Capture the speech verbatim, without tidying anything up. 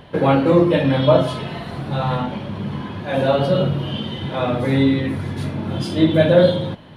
one to ten members, uh, and also uh, we sleep better.